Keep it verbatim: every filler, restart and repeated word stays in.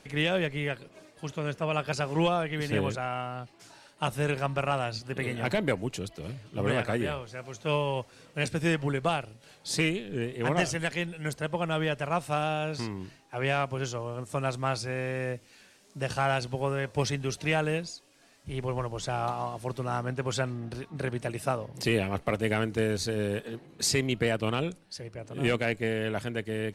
criado y aquí, justo donde estaba la casa grúa, aquí veníamos sí. a, a hacer gamberradas de pequeño. Ha cambiado mucho esto, ¿eh? La verdad, calle. Se ha puesto una especie de boulevard. Sí. Eh, y Antes, bueno, en, en nuestra época no había terrazas, hmm. había, pues eso, zonas más eh, dejadas, un poco de postindustriales. Y pues bueno, pues a, afortunadamente pues se han re revitalizado. Sí, además prácticamente es eh, semi-peatonal. Semi-peatonal. Digo que hay que la gente que